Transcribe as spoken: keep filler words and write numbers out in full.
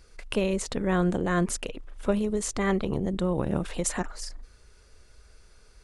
gazed around the landscape, for he was standing in the doorway of his house.